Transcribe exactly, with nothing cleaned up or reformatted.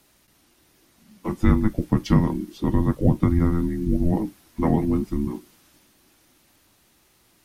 Atzealdeko fatxadan sarrerako atariaren inguruan nabarmentzen da.